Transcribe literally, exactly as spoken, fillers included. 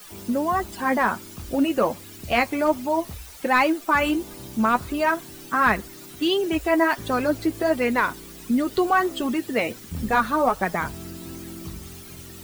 ᱱᱚᱣᱟ ᱪᱷᱟᱰᱟ ᱩᱱᱤ ᱫᱚ ᱮᱠᱞᱚᱵᱽᱵᱚ, ᱠᱨᱟᱭᱤᱢ ᱯᱷᱟᱭᱤᱞ, ᱢᱟᱯᱷᱤᱭᱟ ᱟᱨ ᱠᱤᱝ ᱞᱮᱠᱟᱱᱟᱜ ᱪᱚᱞᱚᱛ ᱪᱤᱛᱟᱹᱨ ᱨᱮᱱᱟᱜ ᱧᱩᱛᱩᱢᱟᱱ ᱪᱩᱨᱤᱛ ᱨᱮᱭ ᱜᱟᱦᱟᱣ ᱟᱠᱟᱫᱟ ᱾